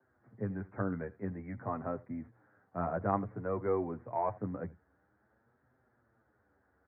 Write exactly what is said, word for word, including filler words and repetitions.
in this tournament in the UConn Huskies. Uh, Adama Sanogo was awesome.